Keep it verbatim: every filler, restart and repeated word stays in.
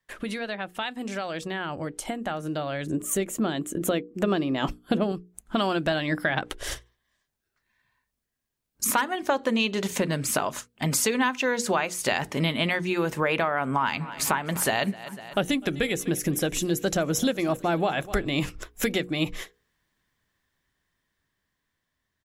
Would you rather have five hundred dollars now or ten thousand dollars in six months? It's like the money now. I don't I don't want to bet on your crap. Simon felt the need to defend himself, and soon after his wife's death, in an interview with Radar Online, Simon said, I think the biggest misconception is that I was living off my wife, Brittany. Forgive me.